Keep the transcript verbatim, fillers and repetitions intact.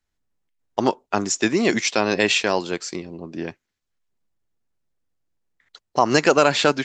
Ama hani dedin ya üç tane eşya alacaksın yanına diye. Tam ne kadar aşağı